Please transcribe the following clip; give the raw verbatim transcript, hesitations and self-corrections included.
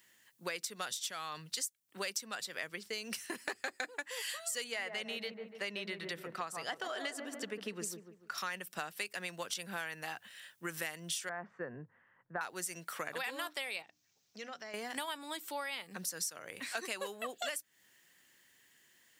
way too much charm, just way too much of everything. So yeah, yeah they needed they needed, they needed a different casting. I thought Elizabeth Debicki was kind of perfect. I mean, watching her in that revenge dress, and that was incredible. Wait, I'm not there yet. You're not there yet? No, I'm only four in. I'm so sorry. Okay, well, we'll let's